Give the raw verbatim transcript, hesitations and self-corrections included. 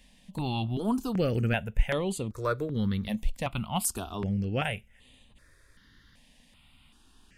Gore warned the world about the perils of global warming and picked up an Oscar along the way.